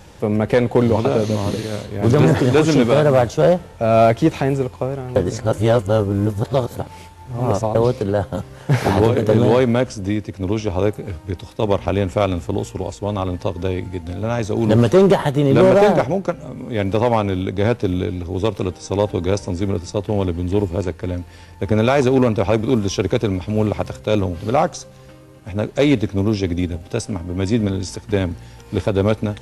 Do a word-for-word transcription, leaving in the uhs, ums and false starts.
المكان كله حضرتك يعني. وده ممكن لازم نبقى بعد شويه اكيد هينزل القاهره يعني. الاسقاطيات اللي في الضغط اه دوت الله. الواي ماكس دي تكنولوجيا حضرتك بتختبر حاليا فعلا في الاقصر واسوان على نطاق ضيق جدا. اللي انا عايز اقوله لما تنجح هتنقلوها لما تنجح ممكن يعني. ده طبعا الجهات وزاره الاتصالات وجهاز تنظيم الاتصالات هم اللي بينظروا في هذا الكلام. لكن اللي عايز اقوله انت حضرتك بتقول للشركات المحمول اللي هتختالهم، بالعكس احنا اي تكنولوجيا جديده بتسمح بمزيد من الاستخدام لخدماتنا